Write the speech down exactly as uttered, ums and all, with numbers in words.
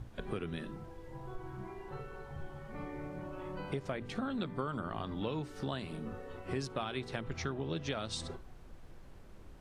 I put them in. If I turn the burner on low flame, his body temperature will adjust